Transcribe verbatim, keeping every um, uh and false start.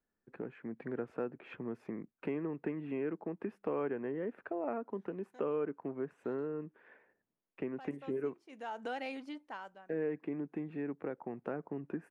Que eu acho muito engraçado, que chama assim, quem não tem dinheiro conta história, né? E aí fica lá contando história, conversando. Quem não tem Faz todo dinheiro, sentido. Eu adorei o ditado, amigo. é, quem não tem dinheiro pra contar, conta